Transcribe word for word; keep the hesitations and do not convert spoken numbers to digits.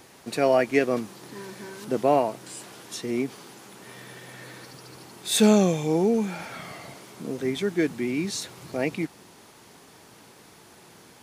until I give them mm-hmm. the box. See? So, well, these are good bees. Thank you.